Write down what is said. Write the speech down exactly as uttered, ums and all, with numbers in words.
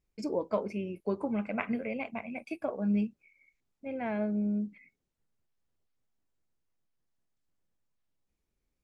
ví dụ của cậu thì cuối cùng là cái bạn nữ đấy lại bạn ấy lại thích cậu còn gì, nên là